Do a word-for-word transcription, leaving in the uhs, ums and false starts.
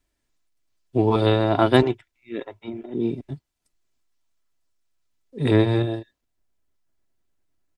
وأغاني كتير قديمة ليه. آه،